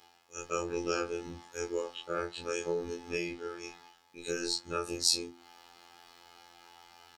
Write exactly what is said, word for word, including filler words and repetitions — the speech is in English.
About eleven, I walked back to my home in Maybury, because nothing seemed